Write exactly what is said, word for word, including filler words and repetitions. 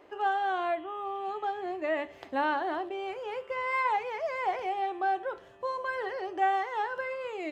வாழுமங்க லாபிகே மறு உமல்தவை